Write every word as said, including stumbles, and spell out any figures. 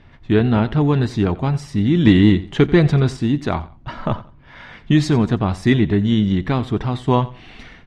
原来他问的是有关洗礼，却变成了洗澡。于是我就把洗礼的意义告诉他说，